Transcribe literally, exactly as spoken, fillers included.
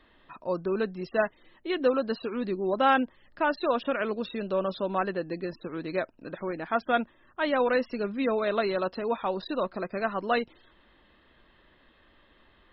oo dowladdiisa iyo dowladda sacuudigu wadaan kaasi oo sharci lagu siin doono soomaalida degan sacuudiga. madaxweyne xasan ayaa waraysiga v o a la yeelatay waxa uu sidoo kale kaga hadlay